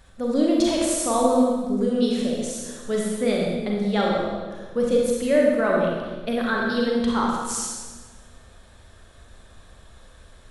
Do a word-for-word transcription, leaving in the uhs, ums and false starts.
The lunatic's solemn, gloomy face was thin and yellow, with its beard growing in uneven tufts.